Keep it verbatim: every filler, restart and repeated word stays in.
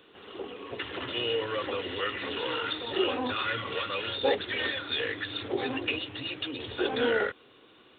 More of the workforce. One time one oh six point six with A T Tool Center.